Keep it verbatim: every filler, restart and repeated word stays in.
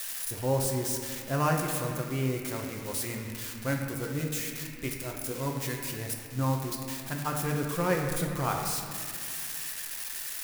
The horses, alighted from the vehicle he was in, went to the ridge, picked up the object he had noticed, and uttered a cry of surprise.